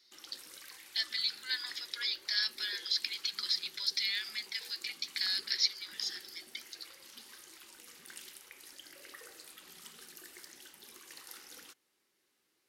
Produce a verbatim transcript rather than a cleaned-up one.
La película no fue proyectada para los críticos y posteriormente fue criticada casi universalmente.